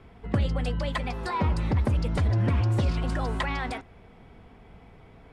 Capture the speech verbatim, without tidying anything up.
Wait when they waving that flag, I take it to the max and go round.